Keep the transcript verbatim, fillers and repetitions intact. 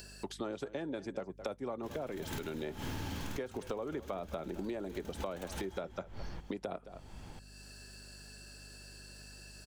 No, jos ennen sitä, kun tämä tilanne on kärjistynyt, niin keskustella ylipäätään niin kuin mielenkiintoista aiheesta siitä, että mitä